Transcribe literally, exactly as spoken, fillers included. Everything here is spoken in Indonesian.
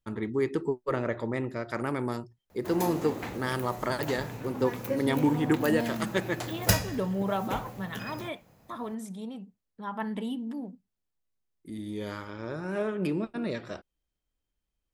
delapan ribu itu kurang rekomen Kak, karena memang itu mah untuk nahan lapar aja, untuk Harga menyambung hidup aja Kak. Iya, tapi udah murah banget. Mana ada tahun segini delapan ribu. Iya, gimana ya Kak?